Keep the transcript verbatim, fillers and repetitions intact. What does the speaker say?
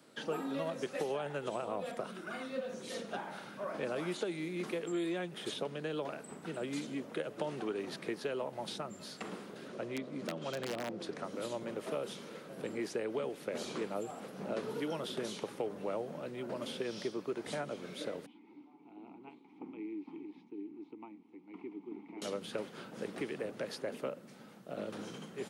Sleep the night before and the night after. You know, you do, you, you get really anxious. I mean, they're like, you know, you, you get a bond with these kids. They're like my sons. And you, you don't want any harm to come to them. I mean, the first thing is their welfare, you know. Um, you want to see them perform well, and you want to see them give a good account of themselves. Uh, and that, for me, is, is, the, is the main thing. They give a good account of themselves. They give it their best effort. Um, if